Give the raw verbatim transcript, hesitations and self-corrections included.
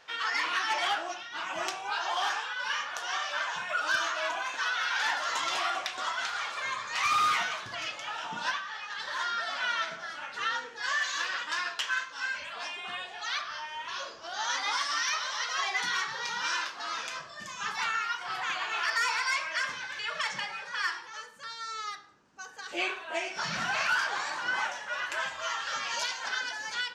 ผิดผิด